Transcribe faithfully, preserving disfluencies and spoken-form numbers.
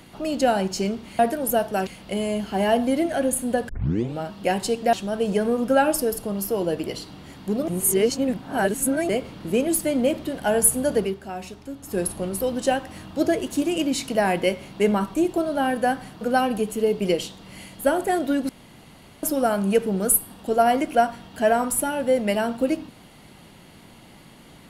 yapmayacağı için uzaklaş, e, hayallerin arasında kalma, gerçekleşme ve yanılgılar söz konusu olabilir. Bunun süreçinin arasında ile Venüs ve Neptün arasında da bir karşıtlık söz konusu olacak. Bu da ikili ilişkilerde ve maddi konularda yanılgılar getirebilir. Zaten duygusal olan yapımız kolaylıkla karamsar ve melankolik